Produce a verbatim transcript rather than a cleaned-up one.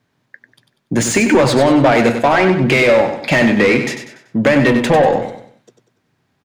The seat was won by the Fine Gael candidate Brendan Toal.